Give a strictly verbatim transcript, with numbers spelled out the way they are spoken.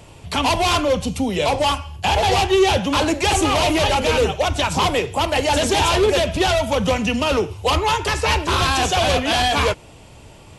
Come on, no to two years. Allegation one year that what you say? Come here, are you the P R for Don Jimalo? One one can say